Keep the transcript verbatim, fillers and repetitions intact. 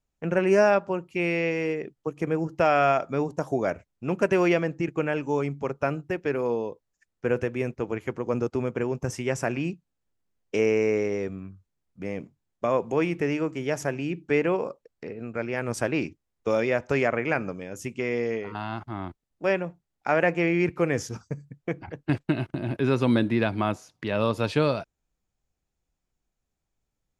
En realidad porque, porque me gusta, me gusta jugar. Nunca te voy a mentir con algo importante, pero, pero te miento. Por ejemplo, cuando tú me preguntas si ya salí, eh, bien, va- voy y te digo que ya salí, pero en realidad no salí. Todavía estoy arreglándome. Así que, Ajá. bueno, habrá que vivir con eso. Esas son mentiras más piadosas. Yo